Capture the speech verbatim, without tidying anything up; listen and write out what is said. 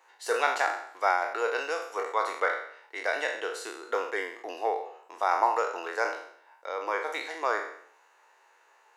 sớm ngăn chặn và đưa đất nước vượt qua dịch bệnh thì đã nhận được sự đồng tình, ủng hộ và mong đợi của người dân. Mời các vị khách mời.